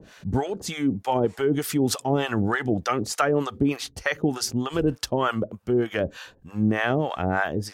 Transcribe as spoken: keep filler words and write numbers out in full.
Brought to you by Burger Fuel's Iron Rebel. Don't stay on the bench. Tackle this limited time burger now. Uh, as